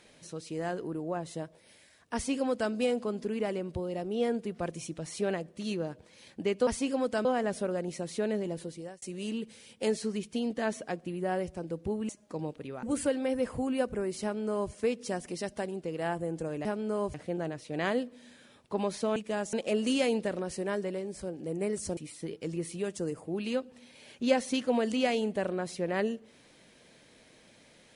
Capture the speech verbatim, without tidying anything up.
sociedad uruguaya, así como también contribuir al empoderamiento y participación activa de to- así como también todas las organizaciones de la sociedad civil en sus distintas actividades, tanto públicas como privadas. Puso el mes de julio aprovechando fechas que ya están integradas dentro de la agenda nacional, como son el Día Internacional de Nelson, de Nelson el dieciocho de julio, y así como el Día Internacional